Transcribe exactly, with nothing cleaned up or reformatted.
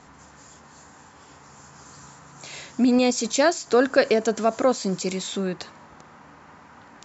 меня сейчас только этот вопрос интересует